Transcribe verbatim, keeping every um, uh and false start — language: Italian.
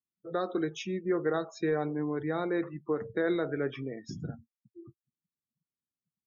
Dato l'eccidio grazie al memoriale di Portella della Ginestra.